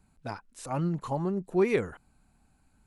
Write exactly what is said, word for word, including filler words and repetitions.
That's uncommon queer.